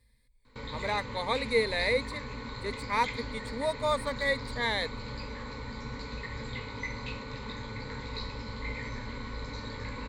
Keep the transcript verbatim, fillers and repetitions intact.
हमरा कहल गेल अछि जे छात्र किछुओ कऽ सकैत छथि।